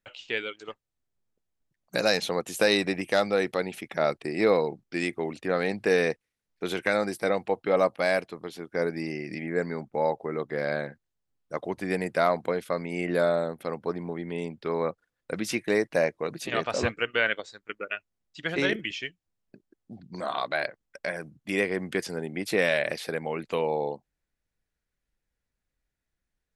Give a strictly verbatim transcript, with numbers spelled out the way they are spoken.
chiederglielo. Beh, dai, insomma, ti stai dedicando ai panificati. Io ti dico, ultimamente sto cercando di stare un po' più all'aperto per cercare di, di vivermi un po' quello che è la quotidianità, un po' in famiglia, fare un po' di movimento. La bicicletta, ecco, la Sì, no, fa bicicletta. sempre bene, fa sempre bene. Ti piace andare in Sì, bici? no, beh, eh, dire che mi piace andare in bici è essere molto